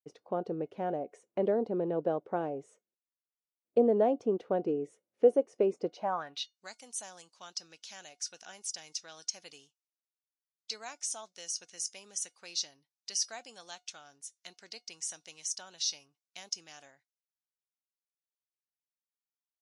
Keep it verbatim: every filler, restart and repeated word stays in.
quantum mechanics and earned him a Nobel Prize. In the nineteen twenties, physics faced a challenge, reconciling quantum mechanics with Einstein's relativity. Dirac solved this with his famous equation, describing electrons and predicting something astonishing: antimatter.